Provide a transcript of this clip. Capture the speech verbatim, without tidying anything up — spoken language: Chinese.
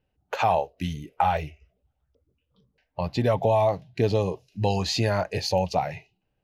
靠 B I。哦，这条歌叫做无声的所在。